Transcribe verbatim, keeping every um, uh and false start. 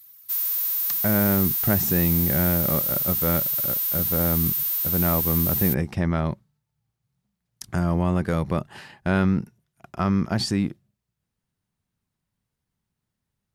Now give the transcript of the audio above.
um, pressing uh, of a of um of an album. I think they came out a while ago, but um, I'm actually